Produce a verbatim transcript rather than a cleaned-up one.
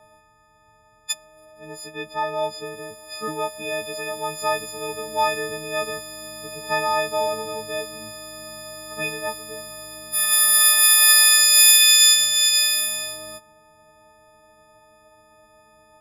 In this a good parallel surface, screw up the edge of it at one side is a little bit wider than the other. You can kind of eyeball it a little bit and clean it up a bit.